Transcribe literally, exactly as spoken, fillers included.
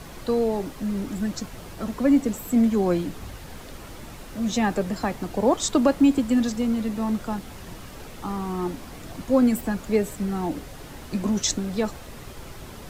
то, значит, руководитель с семьей уезжает отдыхать на курорт, чтобы отметить день рождения ребенка. Пони, соответственно, игрушечный уехал